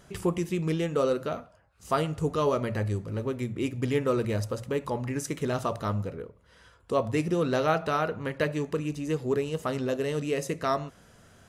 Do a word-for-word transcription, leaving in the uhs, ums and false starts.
तैंतालीस million dollar का fine ठोका हुआ है मेटा के ऊपर, लगभग एक बिलियन डॉलर के आसपास, कि भाई कॉम्पिटिटर्स के खिलाफ आप काम कर रहे हो। तो आप देख रहे हो लगातार मेटा के ऊपर ये चीज़ें हो रही हैं, फाइन लग रहे हैं, और ये ऐसे काम